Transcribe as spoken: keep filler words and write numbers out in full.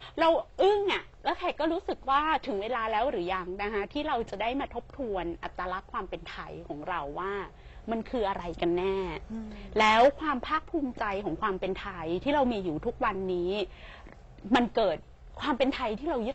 เราอึ้งอ่ะแล้วแขกก็รู้สึกว่าถึงเวลาแล้วหรือยังนะคะที่เราจะได้มาทบทวนอัตลักษณ์ความเป็นไทยของเราว่ามันคืออะไรกันแน่แล้วความภาคภูมิใจของความเป็นไทยที่เรามีอยู่ทุกวันนี้มันเกิดความเป็นไทยที่เรายึด